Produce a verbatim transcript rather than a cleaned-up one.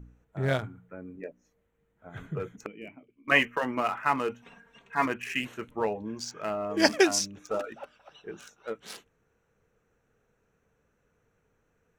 um, yeah. then yes. Um, but uh, yeah, made from uh, hammered, hammered sheet of bronze. Um, yes. And uh, it's. Uh,